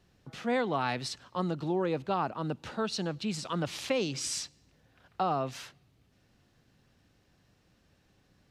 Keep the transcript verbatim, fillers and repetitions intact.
prayer lives on the glory of God, on the person of Jesus, on the face of